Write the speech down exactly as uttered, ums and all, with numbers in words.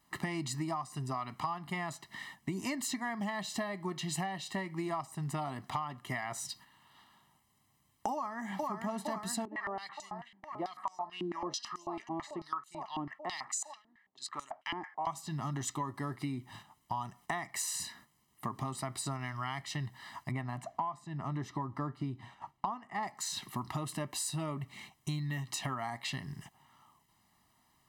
page, The Austin's Audit Podcast, the Instagram hashtag, which is hashtag The Austin's Audit Podcast, or, or for post-episode interaction, you gotta follow me, yours truly, Austin Gehrke, on X. Just go to at Austin underscore Gehrke on X for post-episode interaction. Again, that's Austin underscore Gehrke on X for post-episode interaction.